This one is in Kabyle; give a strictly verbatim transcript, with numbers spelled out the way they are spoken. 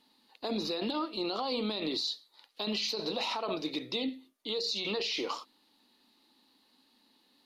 Amdan-a yenɣa iman-is, annect-a d leḥram deg ddin i as-yenna ccix.